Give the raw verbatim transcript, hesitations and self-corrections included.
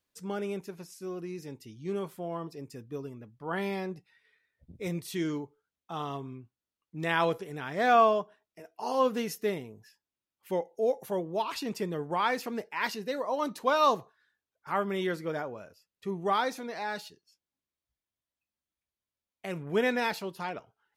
money into facilities, into uniforms, into building the brand, into um, now with the N I L and all of these things for for Washington to rise from the ashes. They were oh and twelve, however many years ago that was, to rise from the ashes and win a national title